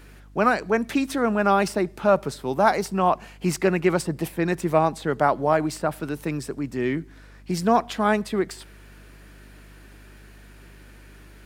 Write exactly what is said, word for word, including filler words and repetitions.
When I, when Peter and when I say purposeful, that is not, he's going to give us a definitive answer about why we suffer the things that we do. He's not trying to explain